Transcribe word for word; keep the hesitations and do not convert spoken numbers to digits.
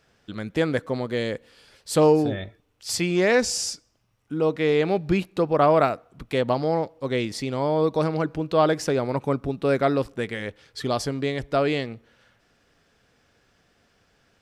¿Me entiendes? Como que... So, sí. Si es lo que hemos visto por ahora, que vamos... Ok, si no cogemos el punto de Alexa y vámonos con el punto de Carlos de que si lo hacen bien está bien.